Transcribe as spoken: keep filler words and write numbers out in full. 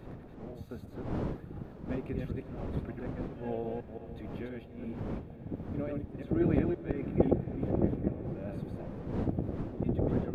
horses to make it for the Springbok to Jersey. You know, it's really, really big.